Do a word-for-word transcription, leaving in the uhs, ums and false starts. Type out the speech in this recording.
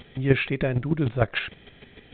Hier steht ein Dudelsack.